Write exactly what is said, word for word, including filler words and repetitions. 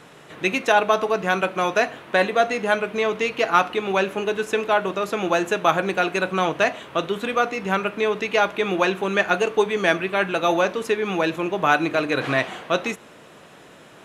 देखिए चार बातों का ध्यान रखना होता है। पहली बात ये ध्यान रखनी होती है कि आपके मोबाइल फ़ोन का जो सिम कार्ड होता है उसे मोबाइल से बाहर निकाल के रखना होता है। और दूसरी बात ये ध्यान रखनी होती है कि आपके मोबाइल फ़ोन में अगर कोई भी मेमोरी कार्ड लगा हुआ है तो उसे भी मोबाइल फ़ोन को बाहर निकाल के रखना है। और